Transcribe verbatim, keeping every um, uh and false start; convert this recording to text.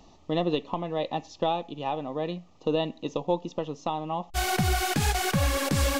Remember to comment, rate, and subscribe if you haven't already. Till then, it's a Hawkey Special signing off.